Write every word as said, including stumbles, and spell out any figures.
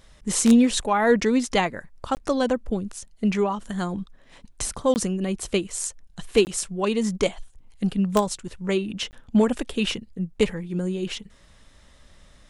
The senior squire drew his dagger, cut the leather points, and drew off the helm, disclosing the knight's face, a face white as death, and convulsed with rage, mortification, and bitter humiliation.